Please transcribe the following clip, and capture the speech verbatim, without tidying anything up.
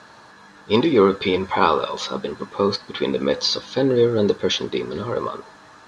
Indo-European parallels have been proposed between the myths of Fenrir and the Persian demon Ahriman.